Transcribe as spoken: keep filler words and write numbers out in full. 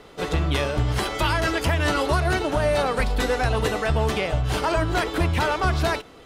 Virginia. Fire in the cannon, water in the well, right through the valley with a rebel yell. I learned right quick how to march like